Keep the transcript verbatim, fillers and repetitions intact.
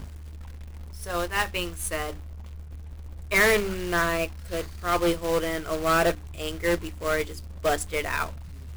So with that being said, Aaron and I could probably hold in a lot of anger before I just busted out.